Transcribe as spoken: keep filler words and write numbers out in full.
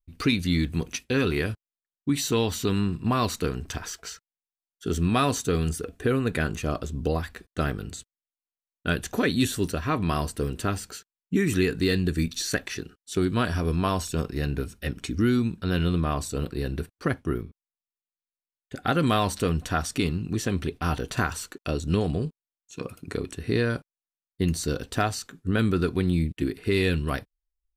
previewed much earlier, we saw some milestone tasks. So there's milestones that appear on the Gantt chart as black diamonds. Now it's quite useful to have milestone tasks, usually at the end of each section. So we might have a milestone at the end of empty room and then another milestone at the end of prep room. To add a milestone task in, we simply add a task as normal. So I can go to here, insert a task. Remember that when you do it here and right